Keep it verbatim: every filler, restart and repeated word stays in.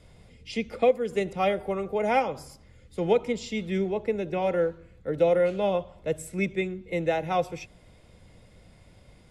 She covers the entire quote-unquote house. So what can she do? What can the daughter or daughter-in-law that's sleeping in that house?